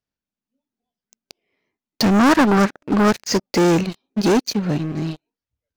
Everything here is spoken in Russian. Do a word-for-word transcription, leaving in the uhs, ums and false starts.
тамара гварцетели дети войны